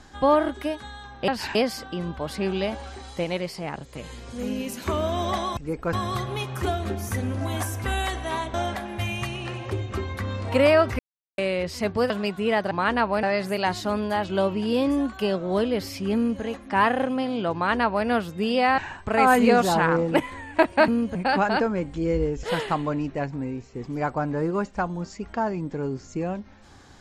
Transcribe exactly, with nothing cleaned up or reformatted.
porque es, es imposible tener ese arte. Creo que se puede transmitir a Lomana, bueno, a través de las ondas, lo bien que huele siempre Carmen Lomana. Buenos días, preciosa. Ay, ¿cuánto me quieres? Esas tan bonitas me dices. Mira, cuando oigo esta música de introducción,